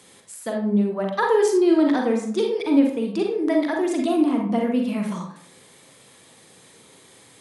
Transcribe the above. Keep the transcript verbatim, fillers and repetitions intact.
Some knew what others knew and others didn't, and if they didn't, then others again had better be careful.